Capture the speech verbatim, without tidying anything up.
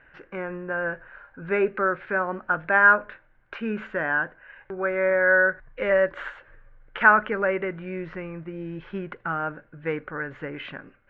in the Vapor film about T SAT, where it's calculated using the heat of vaporization.